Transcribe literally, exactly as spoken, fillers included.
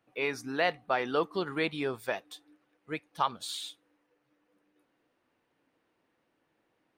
is led by local radio vet Rick Thomas.